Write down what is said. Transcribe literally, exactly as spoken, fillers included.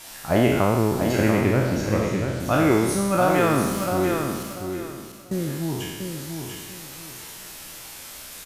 아예 바로 자리매김 할 수 있을 것 같아요. 만약에 우승을 하면